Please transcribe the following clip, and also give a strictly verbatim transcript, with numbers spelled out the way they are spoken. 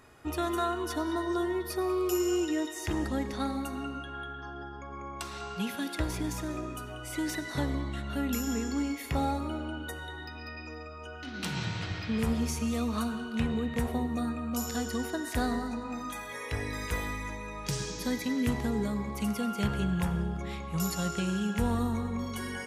在眼沉默里終於一聲慨嘆，你快將消失消失去，去了未會返。你已是有限，願會播放慢，莫太早分散。再請你逗留，請將這片夢擁在臂彎。